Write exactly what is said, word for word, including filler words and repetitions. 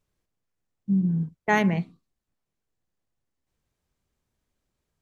อืมได้ไหม